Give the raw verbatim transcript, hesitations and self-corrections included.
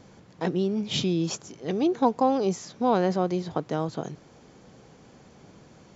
I mean she's I mean Hong-Kong is more or less all these hotels what